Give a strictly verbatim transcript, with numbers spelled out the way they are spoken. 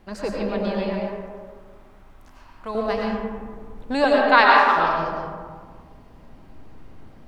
หนังสือพิมพ์วันนี้เลยรู้ไหมเรื่องกลายเป็นข่าว